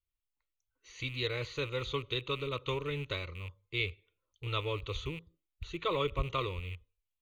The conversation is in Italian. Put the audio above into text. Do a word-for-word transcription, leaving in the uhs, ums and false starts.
Si diresse verso il tetto della torre interno e, una volta su, si calò i pantaloni.